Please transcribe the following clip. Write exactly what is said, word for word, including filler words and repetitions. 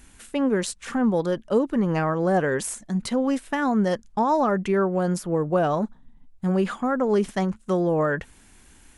Fingers trembled at opening our letters until we found that all our dear ones were well, and we heartily thanked the Lord.